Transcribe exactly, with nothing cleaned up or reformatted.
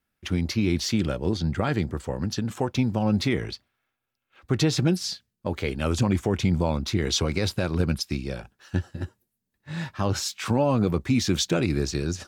between T H C levels and driving performance in fourteen volunteers. Participants, okay, now there's only fourteen volunteers, so I guess that limits the, uh, how strong of a piece of study this is.